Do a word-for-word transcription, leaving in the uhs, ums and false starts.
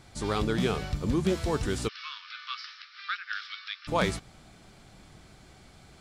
around their young, a moving fortress of bone and muscle. Predators would think twice